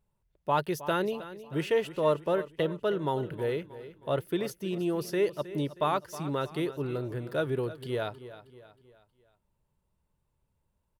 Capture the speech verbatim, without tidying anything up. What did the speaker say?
पाकिस्तानी, विशेष तौर पर temple mount गए, और फ़िलिस्तीनियों से अपनी पाक सीमा के उल्लंघन का विरोध किया.